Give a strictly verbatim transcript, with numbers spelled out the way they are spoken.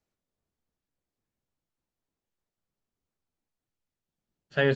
O sea, yo